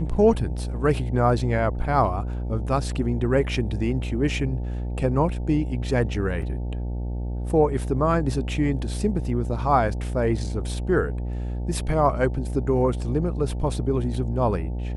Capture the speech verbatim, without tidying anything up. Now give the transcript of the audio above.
importance of recognizing our power of thus giving direction to the intuition cannot be exaggerated. For if the mind is attuned to sympathy with the highest phases of spirit, this power opens the doors to limitless possibilities of knowledge,